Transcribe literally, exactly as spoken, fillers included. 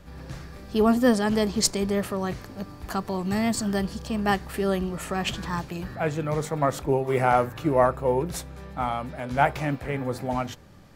He went to the zen den, he stayed there for like a couple of minutes, and then he came back feeling refreshed and happy. As you notice from our school, we have Q R codes, um, and that campaign was launched